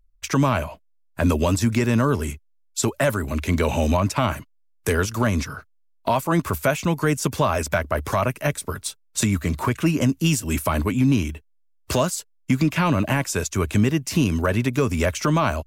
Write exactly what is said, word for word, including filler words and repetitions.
extra mile, and the ones who get in early so everyone can go home on time. There's Grainger, offering professional-grade supplies backed by product experts so you can quickly and easily find what you need. Plus, you can count on access to a committed team ready to go the extra mile